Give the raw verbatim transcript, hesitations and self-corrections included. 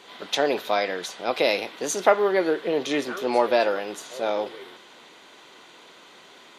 Returning fighters. Okay, this is probably where we're going to introduce them to the more veterans, so...